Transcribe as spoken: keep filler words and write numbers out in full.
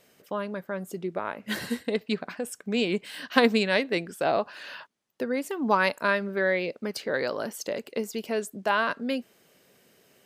flying my friends to Dubai, if you ask me. I mean, I think so. The reason why I'm very materialistic is because that makes